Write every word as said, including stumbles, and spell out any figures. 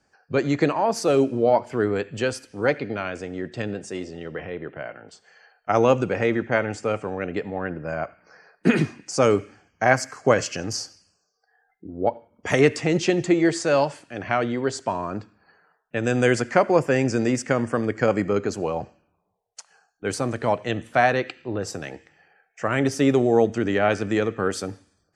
But you can also walk through it just recognizing your tendencies and your behavior patterns. I love the behavior pattern stuff, and we're going to get more into that. So ask questions, what, pay attention to yourself and how you respond. And then there's a couple of things, and these come from the Covey book as well. There's something called emphatic listening, trying to see the world through the eyes of the other person.